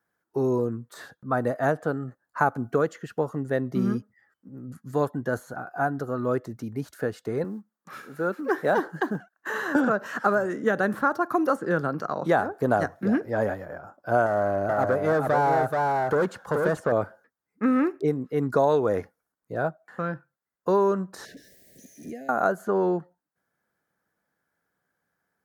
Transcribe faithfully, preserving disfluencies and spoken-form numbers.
Und meine Eltern haben Deutsch gesprochen, wenn die mhm. wollten, dass andere Leute die nicht verstehen würden. Ja? Toll. Aber ja, dein Vater kommt aus Irland auch. Ja, ne? genau. Ja, mhm. ja, ja, ja. ja. Äh, aber er war, aber er war Deutschprofessor mhm. in, in Galway. Ja. Toll. Und ja, also